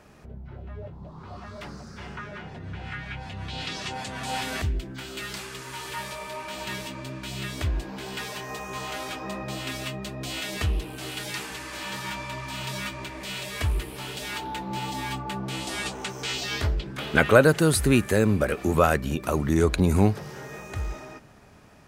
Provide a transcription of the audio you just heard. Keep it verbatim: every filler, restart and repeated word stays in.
Nakladatelství Témbr uvádí audioknihu